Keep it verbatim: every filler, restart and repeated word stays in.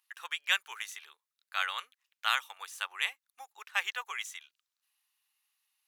পদাৰ্থবিজ্ঞান পঢ়িছিলোঁ কাৰণ তাৰ সমস্যাবোৰে মোক উৎসাহিত কৰিছিল।